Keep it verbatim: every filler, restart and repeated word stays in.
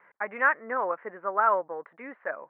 I do not know if it is allowable to do so.